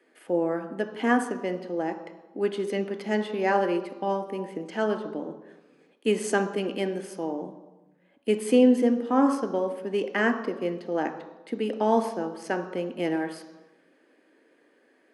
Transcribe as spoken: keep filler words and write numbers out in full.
For the passive intellect, which is in potentiality to all things intelligible, is something in the soul. It seems impossible for the active intellect to be also something in our soul.